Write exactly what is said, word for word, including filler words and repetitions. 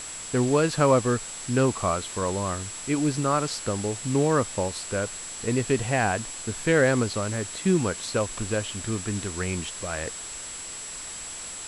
There was, however, no cause for alarm. It was not a stumble, nor a false step, and if it had, the fair Amazon had too much self-possession to have been deranged by it.